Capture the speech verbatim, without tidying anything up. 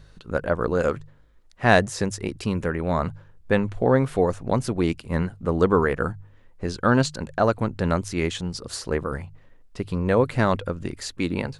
that ever lived, had, since eighteen thirty-one, been pouring forth once a week in The Liberator his earnest and eloquent denunciations of slavery, taking no account of the expedient